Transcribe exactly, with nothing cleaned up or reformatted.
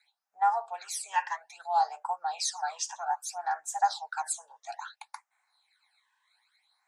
Nago poliziak Antigualeko maisu maistra batzuen antzera jokatzen dutela.